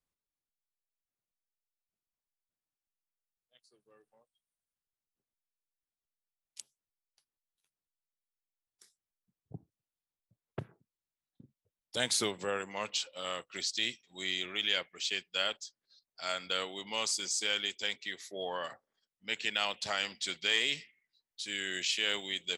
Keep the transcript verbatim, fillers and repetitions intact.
Thanks so very much. Thanks so very much, uh, Christy. We really appreciate that. And uh, we most sincerely thank you for making our time today to share with the